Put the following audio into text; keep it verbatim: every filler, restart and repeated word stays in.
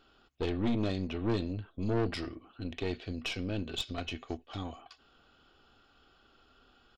They renamed Rin Mordru and gave him tremendous magical power.